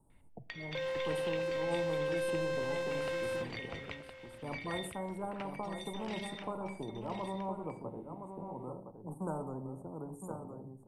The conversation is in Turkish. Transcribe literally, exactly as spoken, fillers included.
Yani başarılı olmayınca şehir demek konuşuyorsun. Yani Paris Saint-Germain falan işte bunun hepsi para şeyleri ama Ronaldo da paraydı ama Ronaldo da nerede oynuyorsa Arabistan'da oynuyorsa.